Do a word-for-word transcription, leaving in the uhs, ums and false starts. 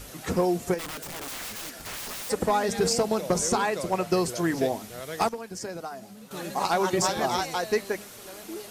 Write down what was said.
co-favorites. Surprised if someone besides one of those three won. I'm willing to say that I am. I would be surprised. I, I think that